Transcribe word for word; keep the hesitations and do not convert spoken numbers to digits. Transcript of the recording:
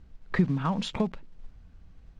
Københavnstrup